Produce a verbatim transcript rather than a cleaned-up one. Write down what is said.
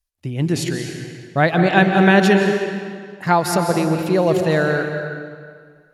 the industry, right? I mean, I imagine how somebody would feel if they're